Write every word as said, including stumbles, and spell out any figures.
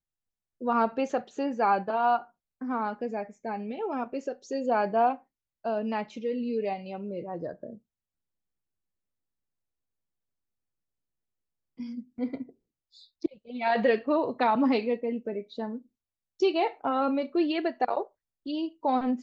वहां पे सबसे ज्यादा, हाँ कजाकिस्तान में, वहां पे सबसे ज्यादा नेचुरल यूरेनियम मिला जाता है। ठीक है, याद रखो, काम आएगा कल परीक्षा में। ठीक है, अ, मेरे को ये बताओ कि कौन